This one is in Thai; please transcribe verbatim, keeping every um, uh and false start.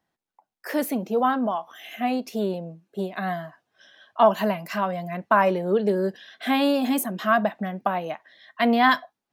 คือสิ่งที่ว่านบอกให้ทีม พี อาร์ ออกแถลงข่าวอย่างงั้นไป หรือ หรือให้ ให้สัมภาษณ์แบบนั้นไปอะ อันเนี้ย